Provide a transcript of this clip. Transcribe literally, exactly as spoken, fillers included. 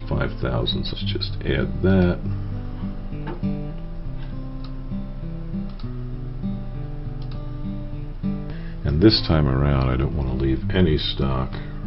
five thousandths. Let's just add that. And this time around, I don't want to leave any stock